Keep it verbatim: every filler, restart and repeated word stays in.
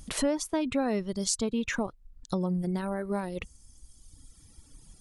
At first they drove at a steady trot along the narrow road.